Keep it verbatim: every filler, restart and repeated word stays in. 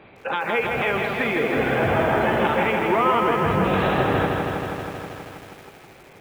I hate M C. I hate rhyming.